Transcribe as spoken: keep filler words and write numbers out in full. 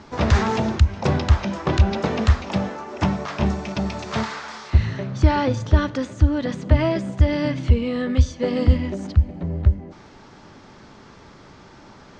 Ja, ich glaub, dass du das Beste für mich willst.